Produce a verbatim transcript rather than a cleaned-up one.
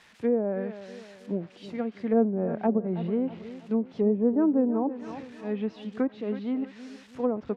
peu euh, bon, curriculum euh, abrégé. Donc, euh, je viens de Nantes, euh, je suis coach agile pour l'entreprise.